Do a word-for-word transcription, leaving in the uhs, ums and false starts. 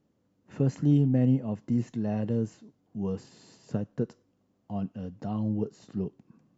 firstly many of these ladders were sited on a downward slope